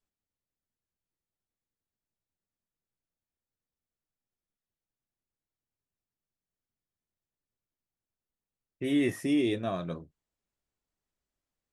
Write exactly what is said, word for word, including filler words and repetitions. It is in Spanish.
Sí, sí, no, no.